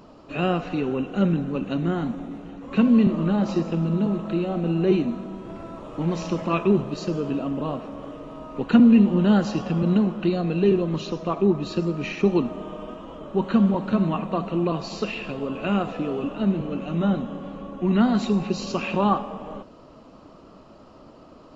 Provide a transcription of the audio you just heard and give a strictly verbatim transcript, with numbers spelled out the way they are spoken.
العافية والأمن والأمان. كم من أناس يتمنون قيام الليل وما استطاعوه بسبب الأمراض، وكم من أناس يتمنون قيام الليل وما استطاعوه بسبب الشغل، وكم وكم وأعطاك الله الصحة والعافية والأمن والأمان. أناس في الصحراء